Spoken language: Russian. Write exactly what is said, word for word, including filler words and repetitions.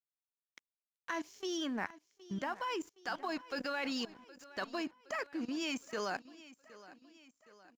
Афина, давай с тобой поговорим. С тобой так весело.